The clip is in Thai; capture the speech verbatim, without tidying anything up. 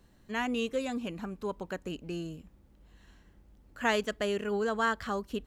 หน้านี้ก็ยังเห็นทำตัวปกติดีใครจะไปรู้ละว่าเขาคิด